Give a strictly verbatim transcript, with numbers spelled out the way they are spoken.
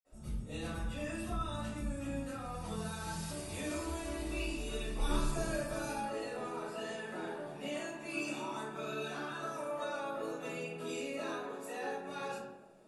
And I just want you to know that you and me and monster but it wasn't right. It'll be hard, but I know I will make it out. Step by step.